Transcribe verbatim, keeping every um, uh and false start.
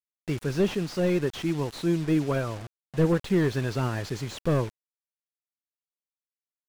The physicians say that she will soon be well. There were tears in his eyes as he spoke.